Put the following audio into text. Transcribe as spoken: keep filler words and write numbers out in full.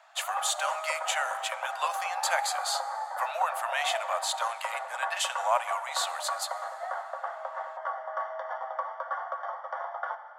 It's from Stonegate Church in Midlothian, Texas. For more information about Stonegate and additional audio resources,